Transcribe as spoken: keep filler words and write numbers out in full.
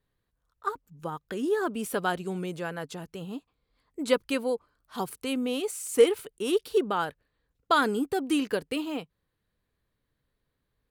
آپ واقعی آبی سواریوں میں جانا چاہتے ہیں جبکہ وہ ہفتے میں صرف ایک ہی بار پانی تبدیل کرتے ہیں؟